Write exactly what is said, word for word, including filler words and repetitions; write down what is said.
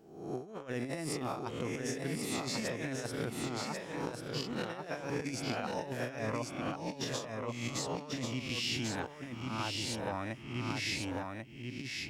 l'evidenza caratteristica ovvero specifica di piscina, dispone di piscina.